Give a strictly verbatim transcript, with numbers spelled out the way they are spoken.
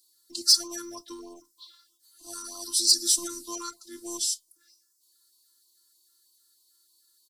και ξανά να το, α, το συζητήσουμε τώρα ακριβώς.